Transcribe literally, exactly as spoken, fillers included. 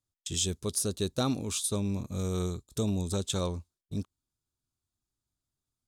Čiže v podstate tam už som e, k tomu začal